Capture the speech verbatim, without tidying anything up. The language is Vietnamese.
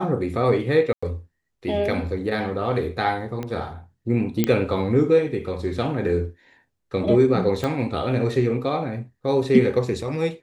rồi bị phá hủy hết rồi, thì cần một Ừ. thời gian nào đó để tan cái phóng xạ, nhưng mà chỉ cần còn nước ấy thì còn sự sống là được. Còn tôi với bà Ừ. còn sống còn thở này, oxy vẫn có này, có oxy là có sự sống ấy.